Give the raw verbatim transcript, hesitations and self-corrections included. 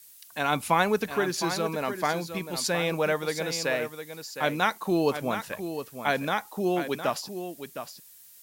And I'm fine with the and criticism, and I'm fine with people saying whatever they're going to say. I'm not cool with one thing. I'm not cool with Dustin.